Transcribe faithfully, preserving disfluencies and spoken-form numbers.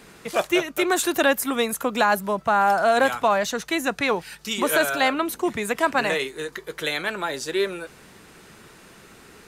Ti, ti imaš tudi rad slovensko glasbo, pa uh, rad ja. poješ, až kaj zapel? Boste uh, s Klemnom skupaj, zakaj pa ne? Lej, Klemen ima izremen